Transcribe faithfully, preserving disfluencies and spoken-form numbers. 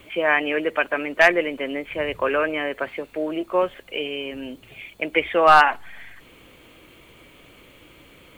A nivel departamental de la Intendencia de Colonia de Paseos Públicos eh, empezó a